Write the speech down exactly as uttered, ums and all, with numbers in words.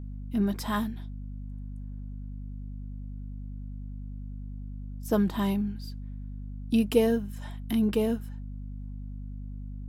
in ten. Sometimes you give and give,